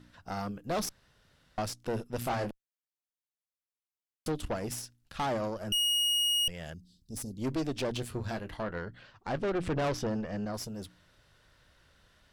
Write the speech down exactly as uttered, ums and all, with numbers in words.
Um, Nelson lost the, the five twice, Kyle and the end. They said, you be the judge of who had it harder. I voted for Nelson, and Nelson is